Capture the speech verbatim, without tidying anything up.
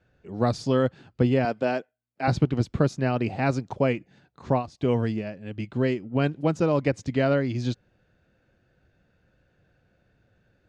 wrestler. But yeah, that aspect of his personality hasn't quite crossed over yet, and it'd be great when once that all gets together. He's just